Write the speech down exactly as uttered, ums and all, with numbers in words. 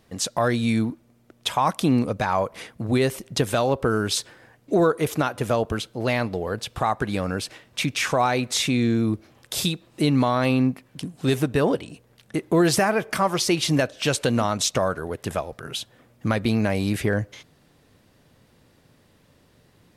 Are you talking about with developers, or if not developers, landlords, property owners, to try to keep in mind livability? Or is that a conversation that's just a non-starter with developers? Am I being naive here?